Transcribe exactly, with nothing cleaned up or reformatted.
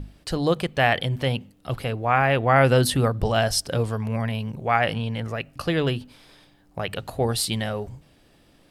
to look at that and think, okay, why why are those who are blessed over mourning? Why, I mean, it's like clearly, like, of course, you know,